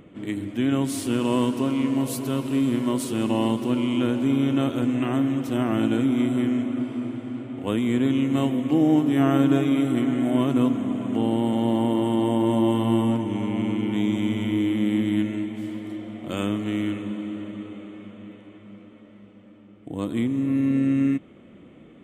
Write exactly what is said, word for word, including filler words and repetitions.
اهدنا الصراط المستقيم صراط الذين أنعمت عليهم غير المغضوب عليهم ولا الضالين آمين. وإن